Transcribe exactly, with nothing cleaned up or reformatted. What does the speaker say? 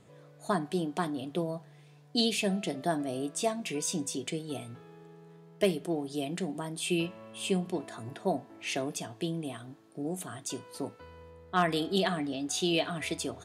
患病半年多，医生诊断为僵直性脊椎炎，背部严重弯曲，胸部疼痛，手脚冰凉，无法久坐。二零一二年七月二十九